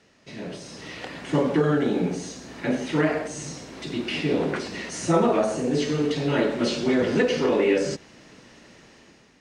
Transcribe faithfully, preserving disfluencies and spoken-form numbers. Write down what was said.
From burnings and threats to be killed. Some of us in this room tonight must wear literally a